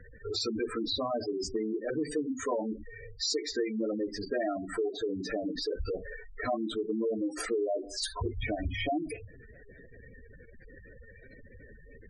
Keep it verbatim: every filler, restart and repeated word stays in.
some different sizes, the everything from sixteen millimetres down, fourteen, ten, et cetera, comes with a normal three eighths quick change shank.